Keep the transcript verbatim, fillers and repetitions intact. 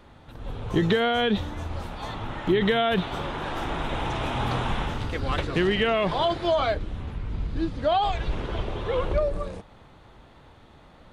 You're good. You're good. Here we go. Oh boy. He's going.